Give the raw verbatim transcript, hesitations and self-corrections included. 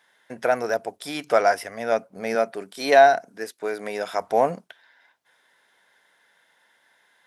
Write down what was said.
entrando de a poquito al Asia. Me he ido a me he ido a Turquía, después me he ido a Japón.